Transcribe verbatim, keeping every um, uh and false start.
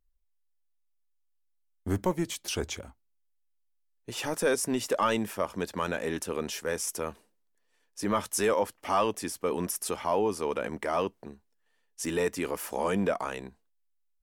Wypowiedź trzecia. Ich hatte es nicht einfach mit meiner älteren Schwester. Sie macht sehr oft Partys bei uns zu Hause oder im Garten. Sie lädt ihre Freunde ein.